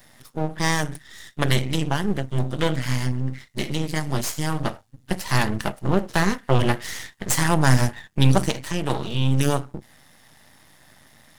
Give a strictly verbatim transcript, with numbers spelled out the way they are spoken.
Khô khan, mà để đi bán được một cái đơn hàng, để đi ra ngoài sale gặp khách hàng, gặp đối tác, rồi là sao mà mình có thể thay đổi được.